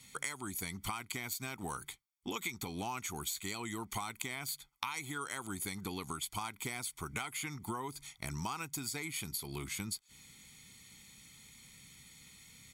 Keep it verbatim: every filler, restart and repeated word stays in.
Everything Podcast Network. Looking to launch or scale your podcast? I Hear Everything delivers podcast production, growth, and monetization solutions